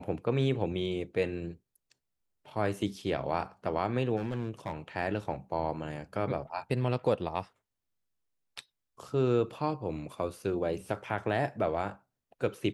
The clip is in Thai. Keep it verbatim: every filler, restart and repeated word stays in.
ผมก็มีผมมีเป็นพลอยสีเขียวอะแต่ว่าไม่รู้ว่ามันของแท้หรือของปลอมอะไรอะก็แบบว่าเป็นมรกตเหรอคือพ่อผมเขาซื้อไว้สักพักแล้วแบบว่าเกือบสิบ